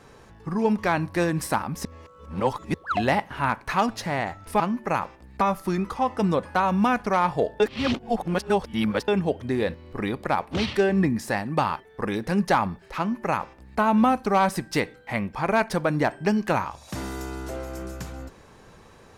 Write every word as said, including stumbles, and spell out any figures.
รวมกันเกินสามสิบนกและหากเท้าแชร์ฝังปรับตามฝืนข้อกำหนดตามมาตราหกเยี่ยมอุกมาโดดีมาเกินหกเดือนหรือปรับไม่เกิน หนึ่งแสน บาทหรือทั้งจำทั้งปรับตามมาตราสิบเจ็ดแห่งพระราชบัญญัติดังกล่าว